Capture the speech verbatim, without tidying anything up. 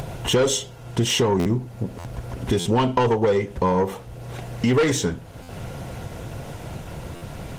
just to show you this one other way of erasing.